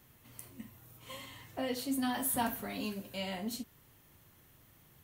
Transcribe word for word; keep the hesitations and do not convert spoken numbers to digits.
uh, she's not suffering, and she